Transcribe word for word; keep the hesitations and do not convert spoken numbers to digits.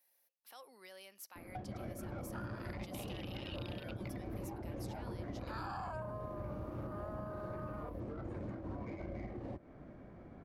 felt really inspired to do this episode. We were just starting our Ultimate Facebook Ads Challenge. Um,